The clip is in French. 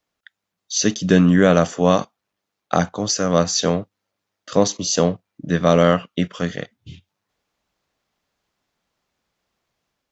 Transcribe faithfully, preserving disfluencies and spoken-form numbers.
Ce qui donne lieu à la fois à conservation, transmission des valeurs et progrès.